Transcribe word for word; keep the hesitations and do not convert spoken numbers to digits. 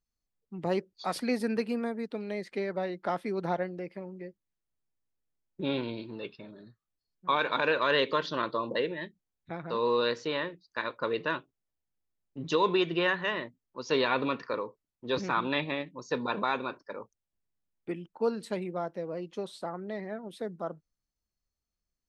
भाई असली जिंदगी में भी तुमने इसके भाई काफी उदाहरण देखे होंगे। हम्म देखे मैंने। और और और एक और सुनाता हूँ भाई मैं। हाँ हाँ। तो ऐसी है क- कविता। जो बीत गया है उसे याद मत करो, जो हम्म हम्म। सामने है उसे बर्बाद मत करो। बिल्कुल सही बात है भाई, जो सामने है उसे बर